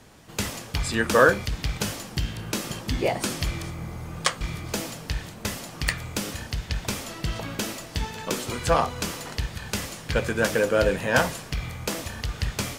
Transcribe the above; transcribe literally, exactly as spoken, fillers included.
See your card? Yes. Comes to the top. Cut the deck in about in half.